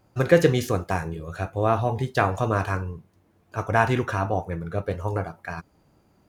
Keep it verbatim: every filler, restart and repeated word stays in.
มันก็จะมีส่วนต่างอยู่อะครับ เพราะว่าห้องที่จองเข้ามาทาง Agoda ที่ลูกค้าบอกเนี่ย มันก็เป็นห้องระดับกลาง